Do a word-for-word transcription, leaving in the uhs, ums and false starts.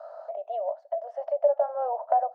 competitivos. Entonces estoy tratando de buscar